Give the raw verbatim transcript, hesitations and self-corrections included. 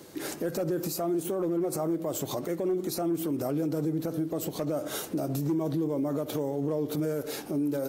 ერთადერთი სამინისტრო, რომელმაც არ მიპასუხა. ეკონომიკის სამინისტრომ ძალიან დადებითად მიპასუხა და დიდი მადლობა მაგათ, რომ უბრალოდ მე